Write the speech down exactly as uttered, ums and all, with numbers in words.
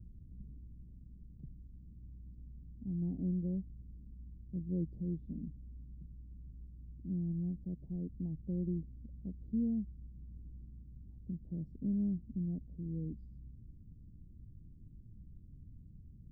on my angle of rotation. And once I type my thirty up here, I can press enter, and that creates